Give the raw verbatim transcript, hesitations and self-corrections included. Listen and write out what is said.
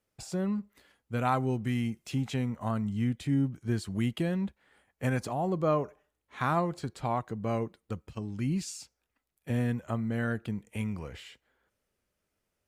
lesson that I will be teaching on YouTube this weekend. And it's all about how to talk about the police in American English.